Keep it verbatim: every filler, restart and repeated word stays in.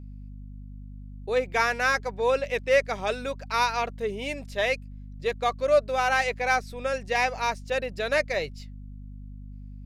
ओहि गानाक बोल एतेक हल्लुक आ अर्थहीन छैक जे ककरो द्वारा एकरा सुनल जायब आश्चर्यजनक अछि।